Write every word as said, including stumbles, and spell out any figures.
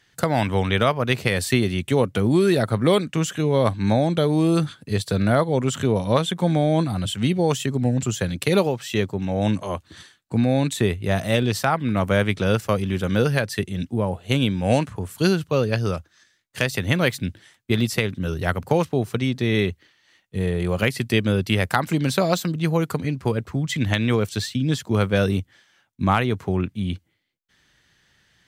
Godmorgen, vågn lidt op, og det kan jeg se, at I har gjort derude. Jakob Lund, du skriver morgen derude. Esther Nørgaard, du skriver også godmorgen. Anders Viborg siger godmorgen. Susanne Kellerup siger godmorgen. Og godmorgen til jer alle sammen, og hvad er vi glade for, I lytter med her til en uafhængig morgen på Frihedsbrevet. Jeg hedder Christian Henriksen. Vi har lige talt med Jakob Korsbo, fordi det øh, jo er rigtigt det med de her kampfly, men så også, som vi lige hurtigt kom ind på, at Putin, han jo efter sigende skulle have været i Mariupol i